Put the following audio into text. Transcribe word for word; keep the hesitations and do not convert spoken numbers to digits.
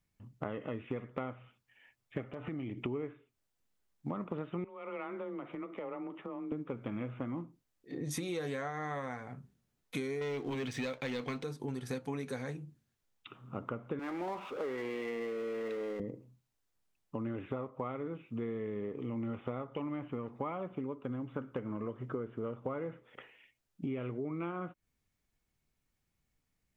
Hay, hay ciertas, ciertas similitudes. Bueno, pues es un lugar grande, me imagino que habrá mucho donde entretenerse, ¿no? Eh, Sí, allá, ¿qué universidad, allá cuántas universidades públicas hay? Acá tenemos eh, la Universidad Juárez, de la Universidad Autónoma de Ciudad Juárez, y luego tenemos el Tecnológico de Ciudad Juárez y algunas